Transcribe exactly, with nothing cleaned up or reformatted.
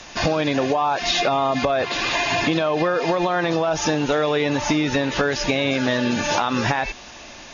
disappointing to watch, um, but you know we're we're learning lessons early in the season, first game, and I'm happy.